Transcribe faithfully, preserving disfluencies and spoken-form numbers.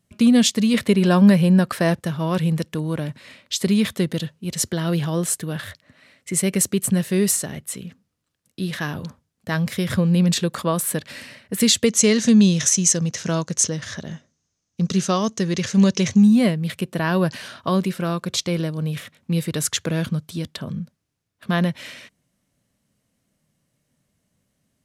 Tina streicht ihre langen, henna gefärbten Haare hinter die Ohren, streicht über ihr blaues Halstuch. Sie sei ein bisschen nervös, sagt sie. Ich auch, denke ich und nehme einen Schluck Wasser. Es ist speziell für mich, sie so mit Fragen zu löchern. Im Privaten würde ich vermutlich nie mich getrauen, all die Fragen zu stellen, die ich mir für das Gespräch notiert habe. Ich meine,